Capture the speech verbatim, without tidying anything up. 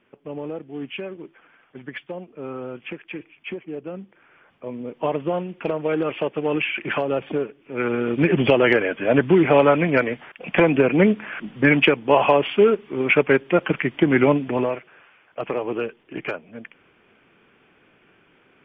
Shartnomalar bo'yicha O'zbekiston Chexiyadan arzon tramvaylar sotib olish iholasini imzolagan edi. Ya'ni bu iholaning, ya'ni tenderning birinchi bahosi o'sha paytda qirq ikki million dollar atrofida ekan.